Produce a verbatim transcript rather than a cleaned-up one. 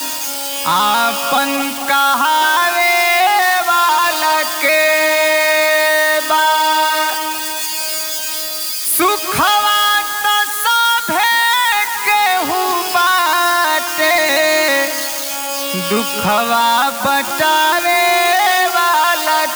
आपन कहावे वाला के बा सुखवा तो सभे केहू बाटे, दुखवा बटावे वाला